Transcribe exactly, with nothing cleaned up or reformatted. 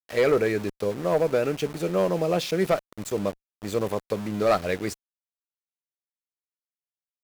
E allora io ho detto no vabbè non c'è bisogno, no no ma lasciami fare, insomma mi sono fatto abbindolare. Questo